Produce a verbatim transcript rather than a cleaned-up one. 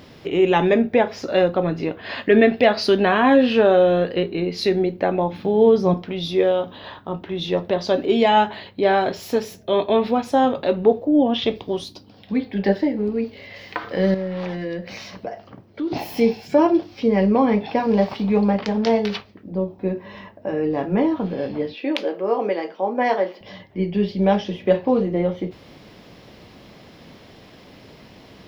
et la même personne, euh, comment dire, le même personnage euh, et, et se métamorphose en plusieurs, en plusieurs personnes. Et il y a, il y a, on, on voit ça beaucoup hein, chez Proust. Oui, tout à fait, oui, oui. Euh, bah, toutes ces femmes, finalement, incarnent la figure maternelle. Donc, euh, euh, la mère, bien sûr, d'abord, mais la grand-mère, les deux images se superposent. Et d'ailleurs, c'est